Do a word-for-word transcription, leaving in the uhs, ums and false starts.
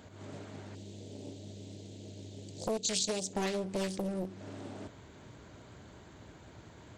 Хочешь, я спою песню?